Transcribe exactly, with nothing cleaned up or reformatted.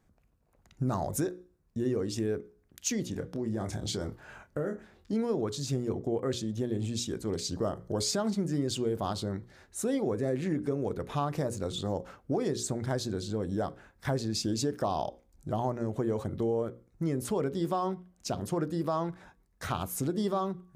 脑子也有一些具体的不一样产生。而因为我之前有过二十一天连续写作的习惯，我相信这件事会发生，所以我在日更我的 podcast 的时候，我也是从开始的时候一样，开始写一些稿，然后呢会有很多念错的地方、讲错的地方、卡词的地方，